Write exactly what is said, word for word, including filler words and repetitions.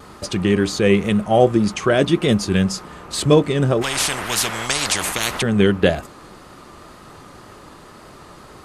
Investigators say in all these tragic incidents, smoke inhalation was a major factor in their death.